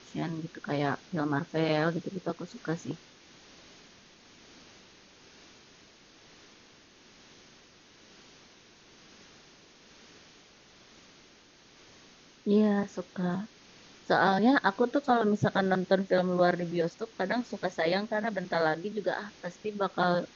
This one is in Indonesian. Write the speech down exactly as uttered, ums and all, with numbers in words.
action gitu, kayak film Marvel gitu-gitu aku suka sih. Iya, suka. Soalnya aku tuh kalau misalkan nonton film luar di bioskop kadang suka sayang karena bentar lagi juga ah pasti bakal